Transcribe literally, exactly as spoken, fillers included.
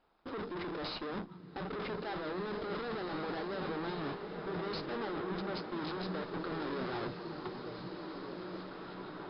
La fortificació aprofitava una torre de la muralla romana i resten alguns vestigis d'època medieval.